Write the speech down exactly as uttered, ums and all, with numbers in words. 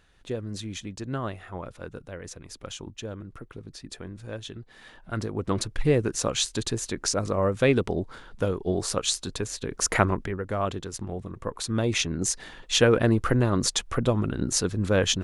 Germans usually deny, however, that there is any special German proclivity to inversion, and it would not appear that such statistics as are available, though all such statistics cannot be regarded as more than approximations, show any pronounced predominance of inversion